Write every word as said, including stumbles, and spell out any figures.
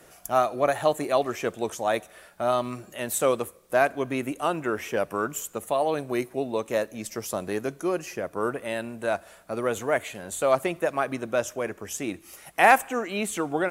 uh, what a healthy eldership looks like. Um, and so the, that would be the under-shepherds. The following week, we'll look at Easter Sunday, the Good Shepherd, and uh, the resurrection. So I think that might be the best way to proceed. After Easter, we're going to